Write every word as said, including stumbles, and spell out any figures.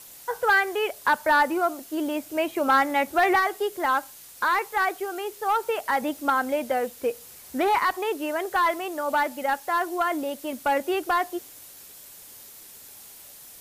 Most wanted अपराधियों की list में शुमार नटवरलाल के खिलाफ आठ राज्यों में सौ से अधिक मामले दर्ज थे। वह अपने जीवन काल में नौ बार गिरफ्तार हुआ, लेकिन पड़ती एक बार की